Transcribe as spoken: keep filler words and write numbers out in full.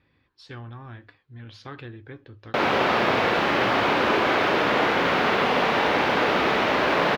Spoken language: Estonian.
See on aeg, mil sageli pettutakse.